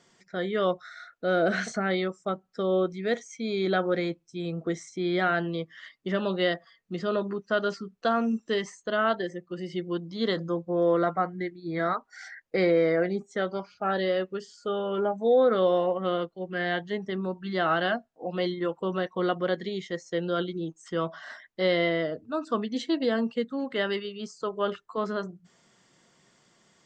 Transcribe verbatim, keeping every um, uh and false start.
Sai io, uhm, sai, ho fatto diversi lavoretti in questi anni. Diciamo che mi sono buttata su tante strade, se così si può dire, dopo la pandemia e ho iniziato a fare questo lavoro, uhm, come agente immobiliare, o meglio come collaboratrice essendo all'inizio. Ehm, non so, mi dicevi anche tu che avevi visto qualcosa